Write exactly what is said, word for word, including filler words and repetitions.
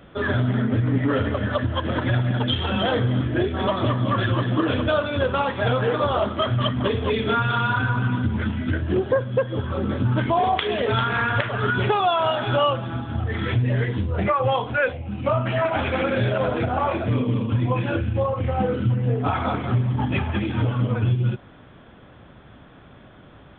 Come on, dog. Go on, this.